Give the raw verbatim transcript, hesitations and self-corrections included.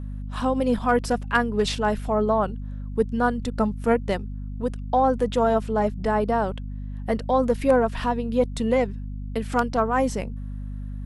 How many hearts of anguish lie forlorn, with none to comfort them, with all the joy of life died out, and all the fear of having yet to live in front arising?